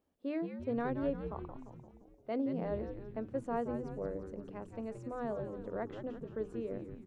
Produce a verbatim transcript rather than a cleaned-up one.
Here Thénardier paused. Then he added, emphasizing his words and casting a smile in the direction of the brazier,